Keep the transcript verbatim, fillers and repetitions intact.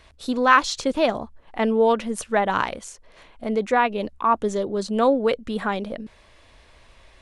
He lashed his tail and rolled his red eyes, and the dragon opposite was no whit behind him.